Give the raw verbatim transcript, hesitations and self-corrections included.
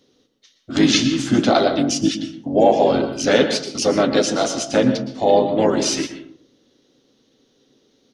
Regie führte allerdings nicht Warhol selbst, sondern dessen Assistent Paul Morrissey.